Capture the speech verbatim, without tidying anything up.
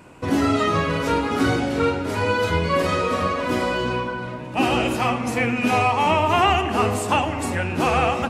Als haben sie lang, als hauen sie lang,